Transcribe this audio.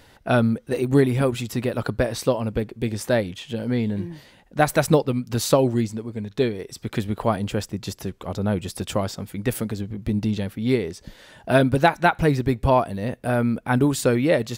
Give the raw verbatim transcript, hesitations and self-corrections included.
um, that it really helps you to get like a better slot on a big, bigger stage. Do you know what I mean? And mm. that's that's not the the sole reason that we're going to do it. It's because we're quite interested just to, I don't know, just to try something different because we've been DJing for years. Um, but that that plays a big part in it. Um, and also, yeah, just